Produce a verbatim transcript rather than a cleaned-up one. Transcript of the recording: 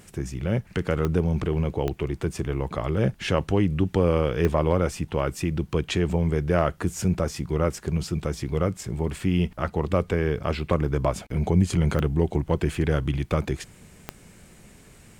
zile, pe care îl dăm împreună cu autoritățile locale și apoi după evaluarea situației, după ce vom vedea cât sunt asigurați, cât nu sunt asigurați, vor fi acordate ajutoarele de bază. În condițiile în care blocul poate fi reabilitat